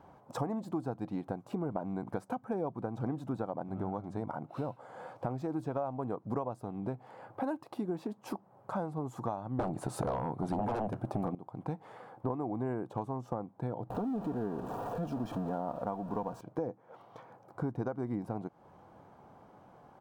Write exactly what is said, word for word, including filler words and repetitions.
전임 지도자들이 일단 팀을 맡는, 그러니까 스타 플레이어보다는 전임 지도자가 맡는 음. 경우가 굉장히 많고요. 당시에도 제가 한번 여, 물어봤었는데 페널티킥을 실축한 선수가 한 명 있었어요. 그래서 잉글랜드 대표팀 감독한테 너는 오늘 저 선수한테 어떤 얘기를 해주고 싶냐라고 물어봤을 때 그 대답이 되게 인상적.